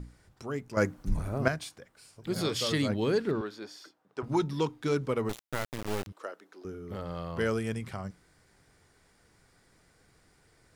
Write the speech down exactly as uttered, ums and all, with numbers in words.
break like wow. matchsticks. Was this a shitty like, wood or was this? The wood looked good, but it was crappy wood, crappy glue, oh. barely any concrete.